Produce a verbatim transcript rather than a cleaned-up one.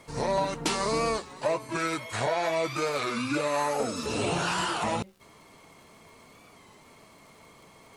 Harder, a bit harder, yo.